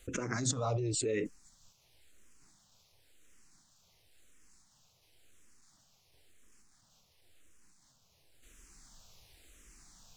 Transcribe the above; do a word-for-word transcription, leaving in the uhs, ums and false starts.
بتاعك عايزه يبقى عامل ازاي؟